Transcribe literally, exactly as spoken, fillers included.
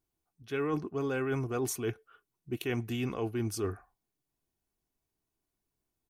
Gerald Valerian Wellesley became Dean of Windsor.